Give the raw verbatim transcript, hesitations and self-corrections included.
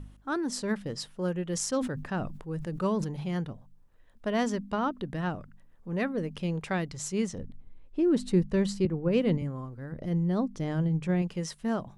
On the surface floated a silver cup with a golden handle, but as it bobbed about, whenever the king tried to seize it, he was too thirsty to wait any longer and knelt down and drank his fill.